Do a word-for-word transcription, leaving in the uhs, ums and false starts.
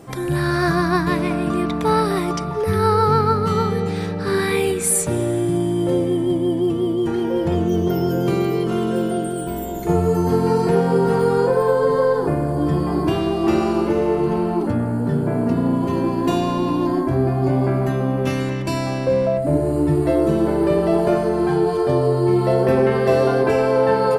Blind, but now I see.